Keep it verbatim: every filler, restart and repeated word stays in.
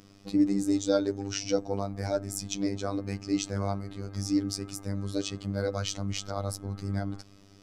T V'de izleyicilerle buluşacak olan Deha dizisi için heyecanlı bekleyiş devam ediyor. Dizi yirmi sekiz Temmuz'da çekimlere başlamıştı. Aras Bulut İynemli